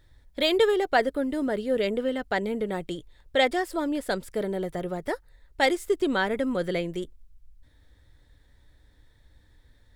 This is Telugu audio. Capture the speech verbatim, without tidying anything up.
రెండువేల పదకొండు మరియు రెండువేల పన్నెండు నాటి ప్రజాస్వామ్య సంస్కరణల తరువాత, పరిస్థితి మారడం మొదలైంది.